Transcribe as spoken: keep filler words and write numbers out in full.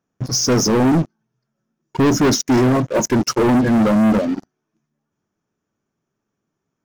ist der Sohn, Kurfürst Georg, auf dem Thron in London.